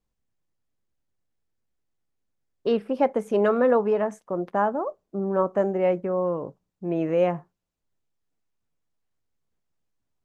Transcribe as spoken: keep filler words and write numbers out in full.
Y fíjate, si no me lo hubieras contado, no tendría yo ni idea.